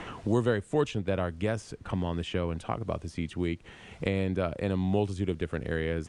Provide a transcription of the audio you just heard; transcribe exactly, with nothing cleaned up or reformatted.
We're very fortunate that our guests come on the show and talk about this each week, and uh, in a multitude of different areas.